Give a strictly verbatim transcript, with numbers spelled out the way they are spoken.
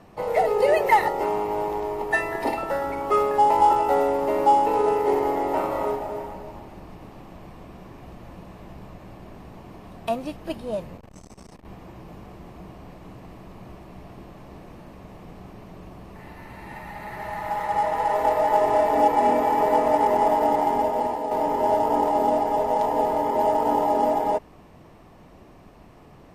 Who's doing that? And it begins.